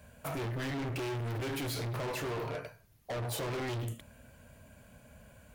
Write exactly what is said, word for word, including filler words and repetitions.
The agreement gave religious and cultural autonomy